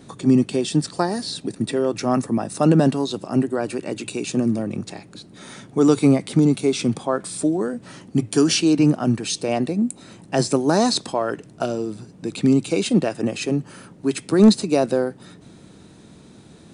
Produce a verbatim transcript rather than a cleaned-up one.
Communications class with material drawn from my Fundamentals of Undergraduate Education and Learning text. We're looking at Communication Part four, Negotiating Understanding, as the last part of the communication definition, which brings together